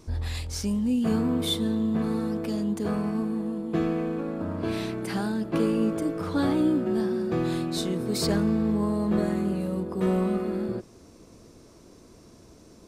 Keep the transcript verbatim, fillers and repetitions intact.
心里有什么感动？他给的快乐，是否像我们有过？